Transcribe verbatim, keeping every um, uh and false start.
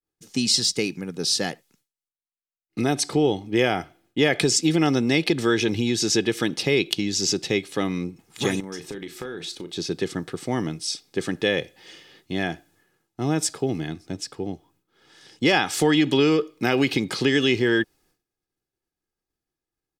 thesis statement of the set. And that's cool. Yeah. Yeah, because even on the naked version, he uses a different take. He uses a take from January right. thirty-first, which is a different performance, different day. Yeah. Oh, that's cool, man. That's cool. Yeah, For You Blue. Now we can clearly hear